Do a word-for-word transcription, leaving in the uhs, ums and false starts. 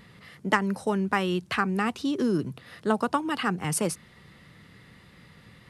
ดันคนไปทำหน้าที่อื่นเราก็ต้องมาทำ assess